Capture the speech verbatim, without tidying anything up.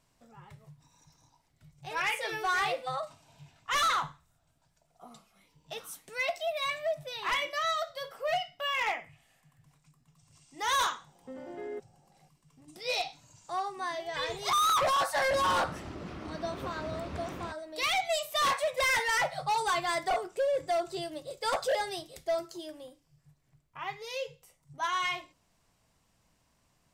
Survival. In survival? Oh! Oh my God. It's breaking everything! I know! The creeper! No! Blech. Oh my God. I need closer look! Oh, don't follow. Don't follow me. Give me such a dad, right? Oh my God. Don't, don't kill me. Don't kill me. Don't kill me. I need my...